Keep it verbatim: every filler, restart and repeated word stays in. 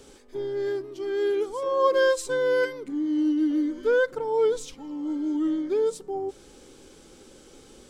Angel on the singing, the Christ child is born.